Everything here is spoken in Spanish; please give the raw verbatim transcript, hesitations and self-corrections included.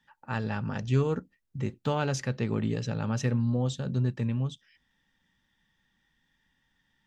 a la mayor de todas las categorías, a la más hermosa, donde tenemos